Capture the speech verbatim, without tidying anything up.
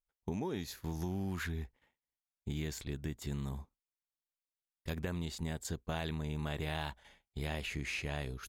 умоюсь в луже, если дотяну. Когда мне снятся пальмы и моря, я ощущаю, что